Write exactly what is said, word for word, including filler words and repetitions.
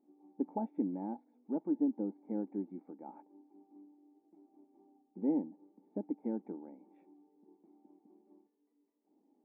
The question masks represent those characters you forgot. Then, set the character range.